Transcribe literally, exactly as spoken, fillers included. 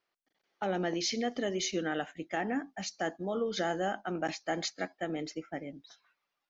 A la medicina tradicional africana ha estat molt usada en bastants tractaments diferents.